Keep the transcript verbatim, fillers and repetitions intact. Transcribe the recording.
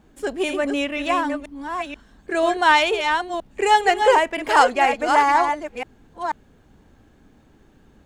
สืบพิมพ์วันนี้หรือยังรู้ไหมเรื่องนั้นกลายเป็นข่าวใหญ่ไปแล้ว